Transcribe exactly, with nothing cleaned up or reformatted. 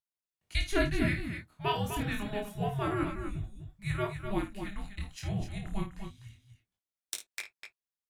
Kich adek ma oseneno mafua mar rang'iny gi rakwar kendo e choo gidwa pie.